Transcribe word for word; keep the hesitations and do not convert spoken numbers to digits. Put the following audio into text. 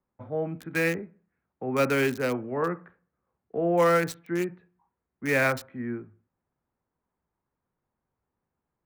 home today, or whether it's at work or street, we ask you,